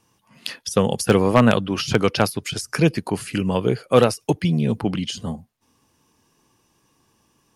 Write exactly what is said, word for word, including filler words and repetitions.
Są obserwowane od dłuższego czasu przez krytyków filmowych oraz opinię publiczną